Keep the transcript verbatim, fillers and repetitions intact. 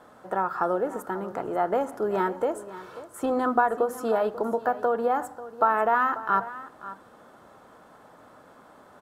trabajadores, están en calidad de estudiantes. Sin embargo, sí hay convocatorias para